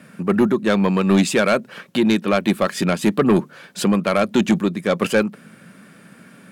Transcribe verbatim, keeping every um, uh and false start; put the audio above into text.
Penduduk yang memenuhi syarat kini telah divaksinasi penuh, sementara tujuh puluh tiga persen